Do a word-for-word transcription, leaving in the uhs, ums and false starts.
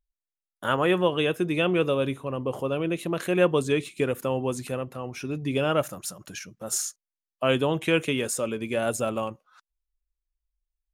اما یه واقعیت دیگه هم یادآوری کنم به خودم اینه که من خیلی از بازیایی که گرفتم و بازی کردم تموم شده دیگه نرفتم سمتشون. پس I don't care که یه سال دیگه از الان